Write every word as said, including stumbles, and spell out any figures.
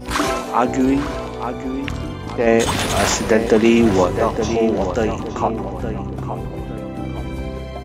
arguing, arguing that accidentally will not hold water in court.